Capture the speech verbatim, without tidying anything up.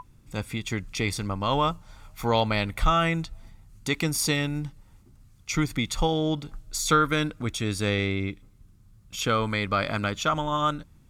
that featured Jason Momoa, For All Mankind, Dickinson, Truth Be Told, Servant, which is a show made by M. Night Shyamalan,